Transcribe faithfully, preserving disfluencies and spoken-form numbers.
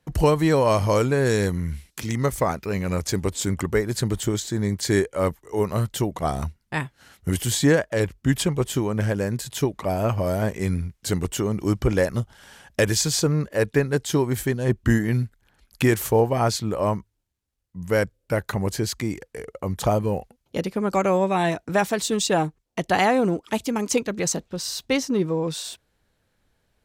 Nu prøver vi jo at holde øh, klimaforandringerne og temperatur, den globale temperaturstigning til op under to grader. Ja. Men hvis du siger, at bytemperaturen er halvanden til to grader højere end temperaturen ude på landet, er det så sådan, at den natur, vi finder i byen, giver et forvarsel om, hvad der kommer til at ske om tredive år? Ja, det kan man godt overveje. I hvert fald synes jeg, at der er jo nogle rigtig mange ting, der bliver sat på spidsen i vores